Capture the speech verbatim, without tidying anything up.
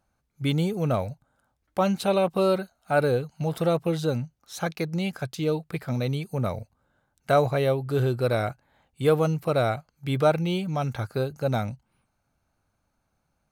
बिनि उनाव पांचालाफोर आरो मथुराफोरजों साकेतनि खाथियाव फैखांनायनि उनाव, दावहायाव गोहो गोरा यवनफोरा बिबारनि मानथाखो गोनां